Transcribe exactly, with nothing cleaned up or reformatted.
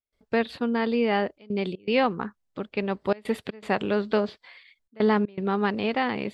personalidad en el idioma, porque no puedes expresar los dos de la misma manera. Es